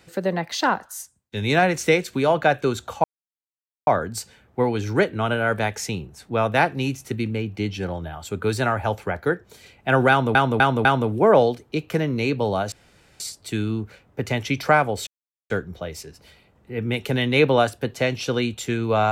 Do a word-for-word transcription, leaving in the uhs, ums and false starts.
for their next shots. In the United States, we all got those cards where it was written on it our vaccines. Well, that needs to be made digital now. So it goes in our health record. And around the, around the, around the, around the world, it can enable us to potentially travel certain places. It may, can enable us potentially to... Uh,